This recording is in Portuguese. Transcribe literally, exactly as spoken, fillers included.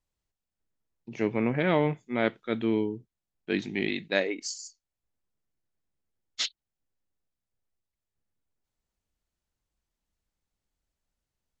Jogou no Real, na época do dois mil e dez.